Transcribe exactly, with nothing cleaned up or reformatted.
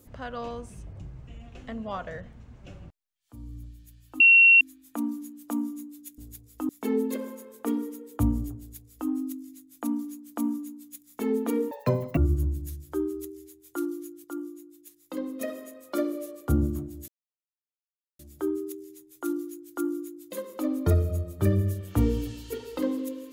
puddles, and water.